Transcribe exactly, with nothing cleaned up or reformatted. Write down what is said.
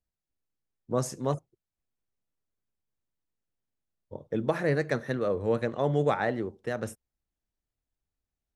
مصر مصر. البحر هناك كان حلو قوي، هو كان اه موجه عالي وبتاع بس.